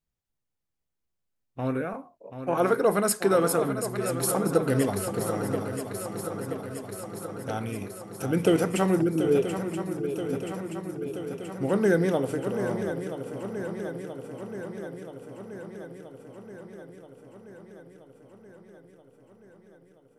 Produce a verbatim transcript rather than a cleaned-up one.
ما هو لا- هو على فكره، هو في ناس كده مثلا، بس بس عمرو دياب جميل على فكره. يعني طب انت ما بتحبش عمرو دياب ليه؟ مغني جميل على فكره. اه